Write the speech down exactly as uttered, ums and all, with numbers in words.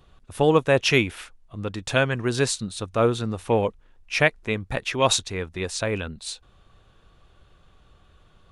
The fall of their chief and the determined resistance of those in the fort checked the impetuosity of the assailants.